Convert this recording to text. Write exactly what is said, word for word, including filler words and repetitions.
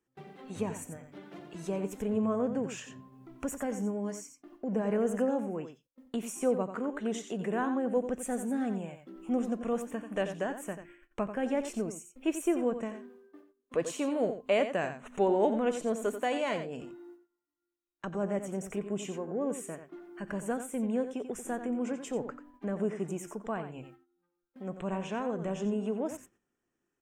Ясно. Я ведь принимала душ. Поскользнулась, ударилась головой. И все вокруг лишь игра моего подсознания. Нужно просто дождаться, пока я очнусь. И всего-то. Почему это в полуобморочном состоянии? Обладателем скрипучего голоса оказался мелкий усатый мужичок на выходе из купальни. Но поражало даже не его